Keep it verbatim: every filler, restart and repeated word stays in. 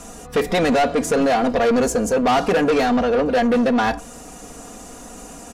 Fifty mega പിക്സലിന്റെ ആണ് primary sensor. ബാക്കി രണ്ട് ക്യാമറകളും രണ്ടിന്റെ മാക്സ്